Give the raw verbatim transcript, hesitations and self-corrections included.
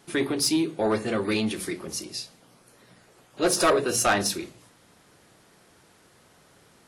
frequency or within a range of frequencies. Let's start with the sine suite.